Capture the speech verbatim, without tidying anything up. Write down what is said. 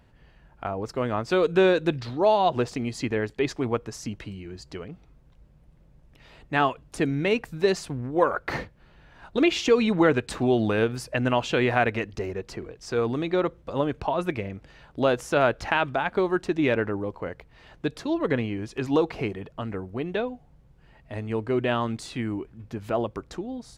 uh, what's going on. So the, the draw listing you see there is basically what the C P U is doing. Now, to make this work, let me show you where the tool lives, and then I'll show you how to get data to it. So let me go to, let me pause the game. Let's uh, tab back over to the editor real quick. The tool we're going to use is located under Window, and you'll go down to Developer Tools,